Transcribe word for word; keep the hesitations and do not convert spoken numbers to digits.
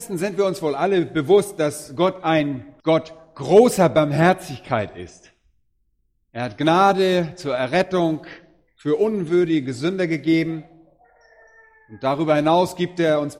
Sind wir uns wohl alle bewusst, dass Gott ein Gott großer Barmherzigkeit ist. Er hat Gnade zur Errettung für unwürdige Sünder gegeben und darüber hinaus gibt er uns